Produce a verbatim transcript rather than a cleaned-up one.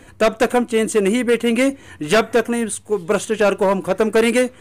तब तक हम चैन से नहीं बैठेंगे जब तक नहीं इसको भ्रष्टाचार को हम खत्म करेंगे।